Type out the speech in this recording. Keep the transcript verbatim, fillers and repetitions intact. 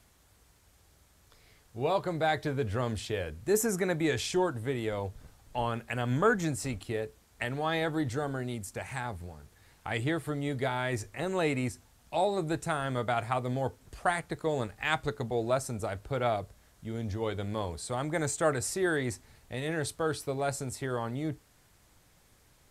Welcome back to the Drum Shed. This is going to be a short video on an emergency kit and why every drummer needs to have one. I hear from you guys and ladies all of the time about how the more practical and applicable lessons I put up you enjoy the most. So I'm going to start a series and intersperse the lessons here on YouTube.